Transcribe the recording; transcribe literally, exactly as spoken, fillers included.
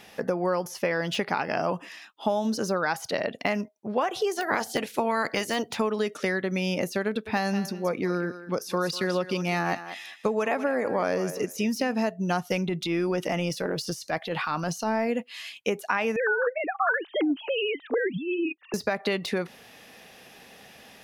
the World's Fair in Chicago, Holmes is arrested. And what he's arrested for isn't totally clear to me. It sort of depends, depends what you're, what source you're looking at. at. But whatever, whatever it was, it, was, it seems to have had nothing to do with any sort of suspected homicide. It's either an arson case where he suspected to have